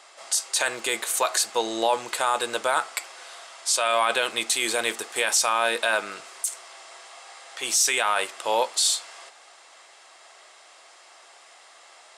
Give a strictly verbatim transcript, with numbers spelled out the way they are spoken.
ten gig flexible LOM card in the back, so I don't need to use any of the P S I, um, P C I ports.